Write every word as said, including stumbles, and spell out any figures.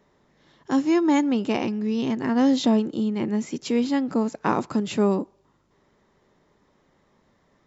a few men may get angry and others join in and the situation goes out of control